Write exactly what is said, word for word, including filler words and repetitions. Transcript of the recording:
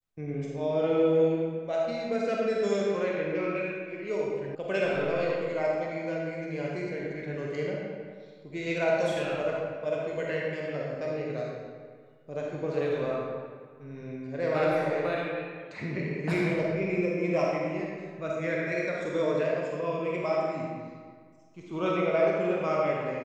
हम्म और अ, बाकी बस अपने दो थोड़ा एक डंडे वंडे ले लियो, फिर कपड़े रख लेना भाई, क्योंकि रात में नींद नींद नहीं आती, ठंड- इतनी ठंड होती है ना। क्योंकि एक रात तो हम अच्छा। बर्फ बर्फ के ऊपर टेंट कैंप लगाया था हमने, एक रात बर्फ के ऊपर अरे सोते थे। वाह। हम्म अरे हमारे बर्फ के में ऊपर। ठंड इतनी ठंड लगती है, नींद नींद आती नहीं है। बस ये रखता है कि कब सुबह हो जाए, और सुबह होने के बाद भी कि सूरज निकल आए तो थोड़ी देर बाहर बैठ जाए।